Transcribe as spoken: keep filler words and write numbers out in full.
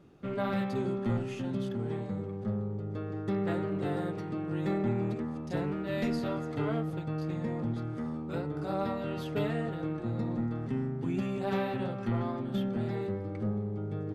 I do push and scream, and then relieve. Ten days of perfect hues, the colors red and blue. We had a promise made.